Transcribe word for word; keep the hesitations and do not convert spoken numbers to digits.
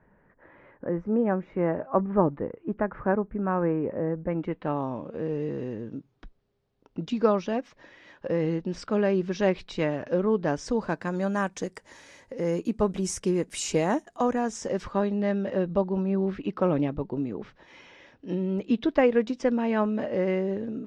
zmienią się obwody. I tak w Charupie Małej będzie to Dzigorzew, z kolei w Żechcie Ruda, Sucha, Kamionaczyk i pobliskie wsie oraz w Hojnym Bogumiłów i Kolonia Bogumiłów. I tutaj rodzice mają